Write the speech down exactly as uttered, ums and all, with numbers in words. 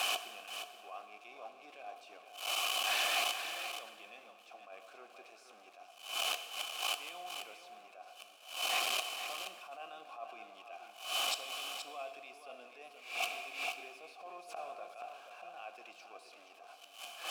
그는 왕에게 연기를 하지요. 그의 연기는 정말 그럴듯했습니다. 내용은 이렇습니다. 저는 가난한 과부입니다. 저에게는 두 아들이 있었는데 그들이 그래서 서로 싸우다가 한 아들이 죽었습니다.